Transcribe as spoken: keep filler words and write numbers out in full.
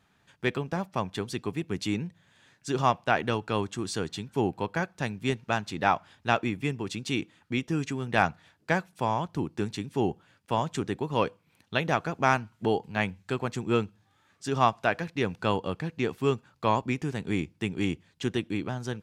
về công tác phòng chống dịch covid mười chín. Dự họp tại đầu cầu trụ sở Chính phủ có các thành viên Ban chỉ đạo là Ủy viên Bộ Chính trị, Bí thư Trung ương Đảng, các Phó Thủ tướng Chính phủ, Phó Chủ tịch Quốc hội, lãnh đạo các ban, bộ, ngành, cơ quan trung ương. Dự họp tại các điểm cầu ở các địa phương có Bí thư Thành ủy, Tỉnh ủy, Chủ tịch Ủy ban nhân dân